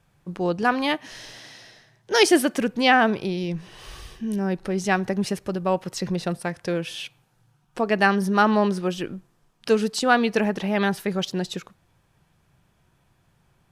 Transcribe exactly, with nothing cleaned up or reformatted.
było dla mnie. No i się zatrudniłam i no i powiedziałam, tak mi się spodobało po trzech miesiącach, to już pogadałam z mamą, złoży... dorzuciła mi trochę, trochę ja miałam swoich oszczędności już